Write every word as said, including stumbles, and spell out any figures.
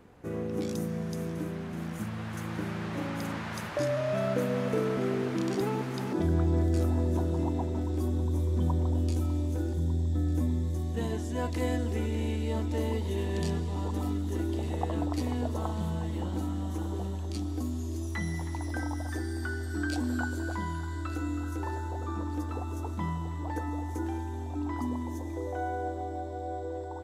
Desde aquel día te llevo a donde quiera que vaya.